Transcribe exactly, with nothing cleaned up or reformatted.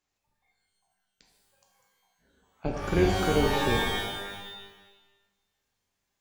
Открыть карусель.